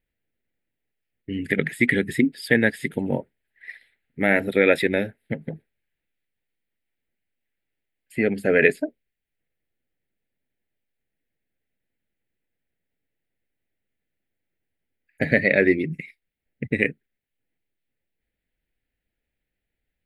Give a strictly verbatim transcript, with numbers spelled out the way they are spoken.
Mm, creo que sí, creo que sí. Suena así como más relacionada. Sí, vamos a ver eso. Adivine.